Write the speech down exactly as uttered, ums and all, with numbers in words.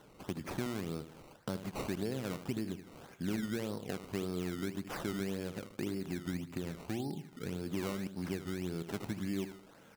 production euh, un dictionnaire. Alors quel est le, le lien entre le dictionnaire et le D U T Info? euh, Johan, vous avez euh, contribué au